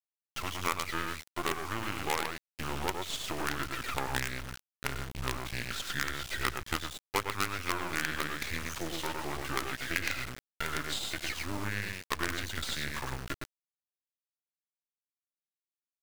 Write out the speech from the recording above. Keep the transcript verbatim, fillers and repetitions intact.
Twisted Adventures, but I really like, you know, love story that they're telling, and, you know, the experience together, because it's like I mentioned earlier, like it came full circle into education, and it's, it's really amazing to see from